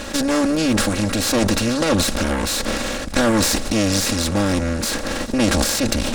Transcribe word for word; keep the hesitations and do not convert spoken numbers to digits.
There's no need for him to say that he loves Paris. Paris is his mind's natal city.